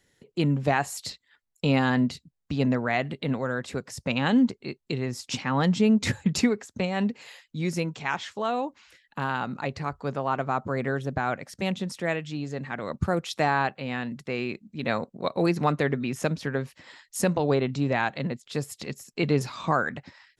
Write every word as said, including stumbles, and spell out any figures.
invest and be in the red in order to expand. It, it is challenging to, to expand using cash flow. Um, I talk with a lot of operators about expansion strategies and how to approach that. And they, you know, always want there to be some sort of simple way to do that. And it's just, it's, it is hard.